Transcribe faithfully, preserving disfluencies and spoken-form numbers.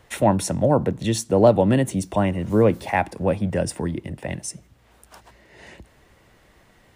perform some more, but just the level of minutes he's playing has really capped what he does for you in fantasy.